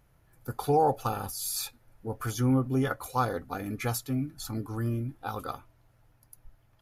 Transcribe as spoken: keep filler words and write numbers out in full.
The chloroplasts were presumably acquired by ingesting some green alga.